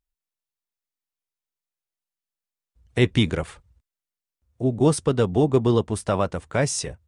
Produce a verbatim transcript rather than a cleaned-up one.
Эпиграф. У Господа Бога было пустовато в кассе,